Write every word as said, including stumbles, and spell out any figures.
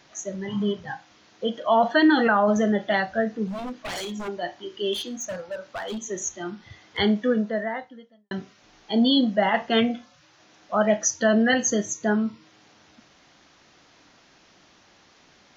X M L data. It often allows an attacker to view files on the application server file system and to interact with an, any backend or external system